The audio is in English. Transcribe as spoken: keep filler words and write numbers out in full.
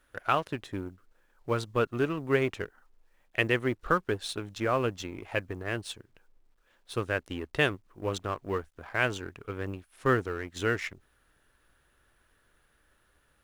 altitude was but little greater, and every purpose of geology had been answered, so that the attempt was not worth the hazard of any further exertion.